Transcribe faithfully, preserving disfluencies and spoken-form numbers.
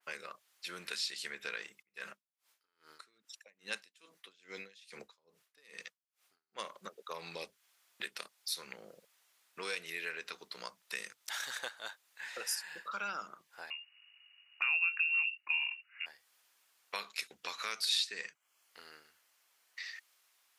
前が自分たちで決めたらいいみたいな空気感になって、ちょっと自分の意識も変わって、まあなんか頑張れた、その牢屋に入れられたこともあってそこから、はいはい、ば結構爆発して、うん、